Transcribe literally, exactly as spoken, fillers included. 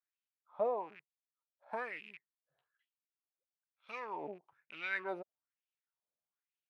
ho, hey, ho, and then it goes